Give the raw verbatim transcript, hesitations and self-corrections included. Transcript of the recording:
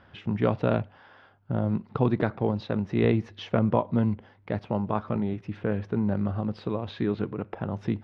from Jota. Um, Cody Gakpo on seventy-eight. Sven Botman gets one back on the eighty-first, and then Mohamed Salah seals it with a penalty